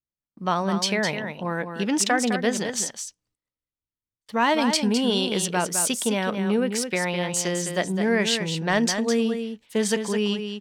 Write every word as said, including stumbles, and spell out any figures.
volunteering, volunteering or, or even starting, even starting a, business. a business. Thriving, Thriving to me is about, about seeking out new experiences that nourish me mentally, physically,